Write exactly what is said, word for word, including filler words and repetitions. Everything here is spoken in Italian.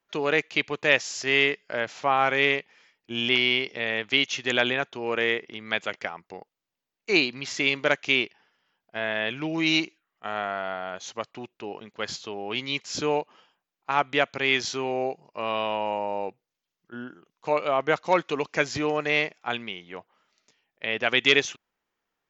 che potesse eh, fare le eh, veci dell'allenatore in mezzo al campo, e mi sembra che eh, lui eh, soprattutto in questo inizio abbia preso uh, l- col- abbia colto l'occasione al meglio. È da vedere su